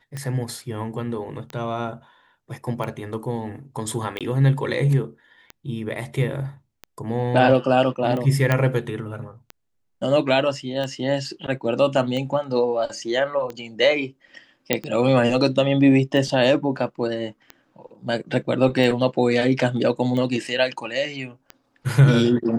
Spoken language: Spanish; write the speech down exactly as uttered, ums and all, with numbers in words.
esa emoción cuando uno estaba pues compartiendo con, con sus amigos en el colegio y bestia, cómo, Claro, claro, cómo claro. quisiera repetirlo, hermano. No, no, claro, así es, así es. Recuerdo también cuando hacían los Gym Days, que creo, me imagino que tú también viviste esa época, pues me recuerdo que uno podía ir cambiado como uno quisiera al colegio. Y